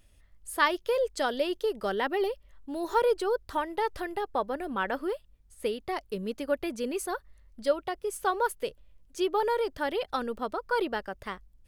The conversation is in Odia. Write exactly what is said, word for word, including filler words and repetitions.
ସାଇକେଲ୍ ଚଲେଇକି ଗଲାବେଳେ ମୁହଁରେ ଯୋଉ ଥଣ୍ଡା ଥଣ୍ଡା ପବନ ମାଡ଼ ହୁଏ, ସେଇଟା ଏମିତି ଗୋଟେ ଜିନିଷ ଯୋଉଟାକି ସମସ୍ତେ ଜୀବନରେ ଥରେ ଅନୁଭବ କରିବା କଥା ।